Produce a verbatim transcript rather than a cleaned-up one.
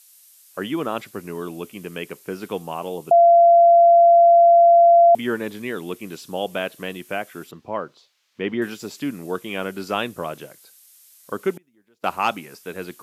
Are you an entrepreneur looking to make a physical model of a Maybe you're an engineer looking to small batch manufacture some parts. Maybe you're just a student working on a design project. Or it could be that you're just a hobbyist that has a